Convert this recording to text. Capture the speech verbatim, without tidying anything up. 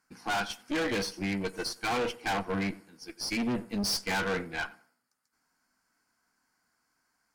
He clashed furiously with the Scottish cavalry and succeeded in scattering them.